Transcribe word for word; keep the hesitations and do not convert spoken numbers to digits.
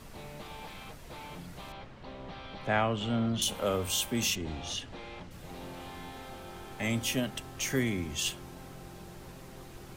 Thousands of species. Ancient trees.